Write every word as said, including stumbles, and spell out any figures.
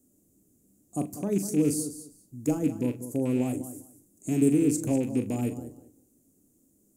a priceless guidebook for life, and it is called the Bible.